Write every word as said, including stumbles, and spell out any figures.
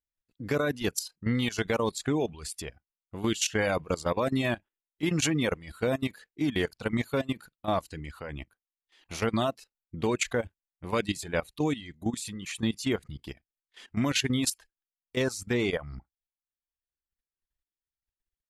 Городец Нижегородской области. Высшее образование – инженер-механик, электромеханик, автомеханик. Женат, дочка, водитель авто и гусеничной техники. Машинист эс дэ эм.